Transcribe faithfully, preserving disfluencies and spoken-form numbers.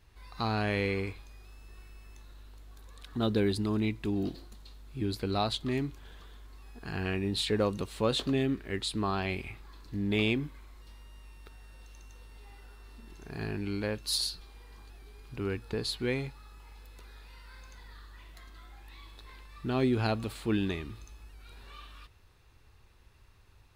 I now there is no need to use the last name, and instead of the first name it's my name, and let's do it this way. Now you have the full name.